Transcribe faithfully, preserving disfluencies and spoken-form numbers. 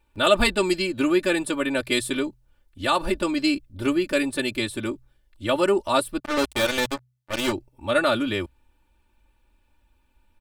నలభై తొమ్మిది ధృవీకరించబడిన కేసులు, యాభై తొమ్మిది ధృవీకరించని కేసులు, ఎవరూ ఆస్పత్రిలో చేరలేదు మరియు మరణాలు లేవు.